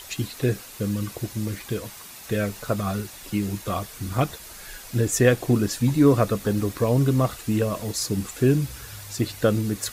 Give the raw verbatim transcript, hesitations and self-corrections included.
Geschichte, wenn man gucken möchte, ob der Kanal Geodaten hat. Ein sehr cooles Video hat der Bendo Brown gemacht, wie er aus so einem Film sich dann mit